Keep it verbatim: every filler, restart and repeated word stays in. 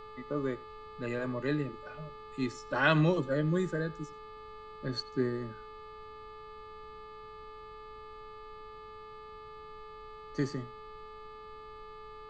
de, de allá de Morelia, y está muy, o sea, muy diferentes. Este... Sí, sí.